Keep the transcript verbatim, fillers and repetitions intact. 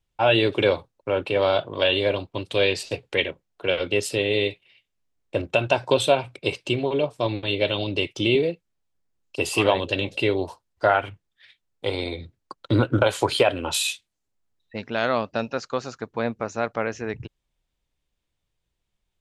Ah, yo creo, creo que va, va a llegar a un punto de desespero. Creo que ese, en tantas cosas, estímulos, vamos a llegar a un declive que sí vamos a Correcto. tener que buscar eh, refugiarnos. Sí, claro, tantas cosas que pueden pasar para ese declive.